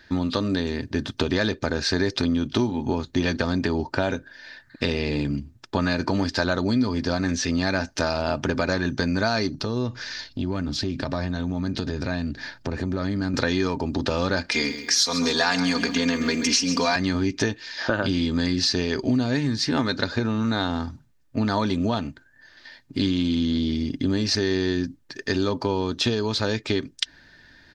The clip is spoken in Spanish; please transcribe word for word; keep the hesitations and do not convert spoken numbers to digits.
un montón de, de tutoriales para hacer esto en YouTube. Vos directamente buscar, eh, poner cómo instalar Windows y te van a enseñar hasta preparar el pendrive, todo. Y bueno, sí, capaz en algún momento te traen, por ejemplo, a mí me han traído computadoras que son del año, que tienen veinticinco años, ¿viste? Y me dice, una vez encima me trajeron una, una All-in-One. Y, y me dice el loco, che, vos sabés que